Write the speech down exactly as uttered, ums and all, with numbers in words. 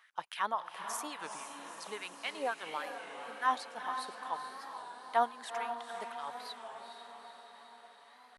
I cannot conceive of you as living any other life than that of the House of Commons, Downing Street and the clubs.